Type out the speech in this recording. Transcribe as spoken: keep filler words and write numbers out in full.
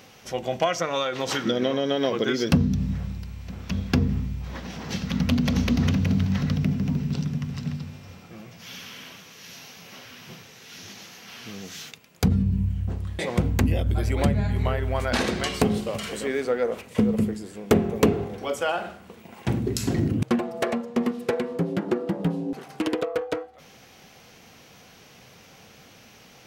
For comparsa no, no sirve. No, no, no, no, no, but even... Yeah, because you might you might want to make some stuff. You see this? I gotta I gotta fix this. What's that?